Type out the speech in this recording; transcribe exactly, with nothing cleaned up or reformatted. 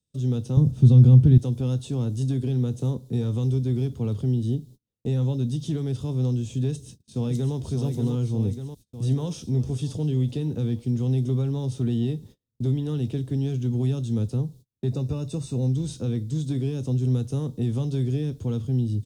du matin, faisant grimper les températures à dix degrés le matin et à vingt-deux degrés pour l'après-midi. Et un vent de dix kilomètres heure venant du sud-est sera également présent pendant la journée. Dimanche, nous profiterons du week-end avec une journée globalement ensoleillée, dominant les quelques nuages de brouillard du matin. Les températures seront douces avec douze degrés attendus le matin et vingt degrés pour l'après-midi.